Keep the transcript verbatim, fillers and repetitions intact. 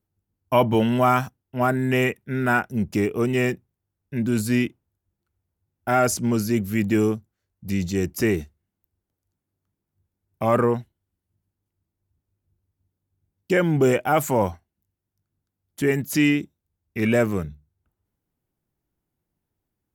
Ọ bụ nwa nwanne nna nke onye nduzi House Music Video D J T. Ọrụ: kemgbe afọ twenty eleven.